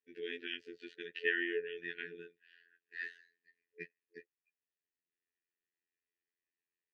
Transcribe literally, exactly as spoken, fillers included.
And Dwayne Johnson's just gonna carry you around the island.